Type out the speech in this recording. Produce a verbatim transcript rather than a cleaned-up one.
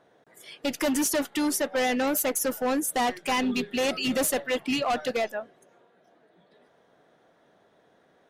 It consists of two soprano saxophones that can be played either separately or together.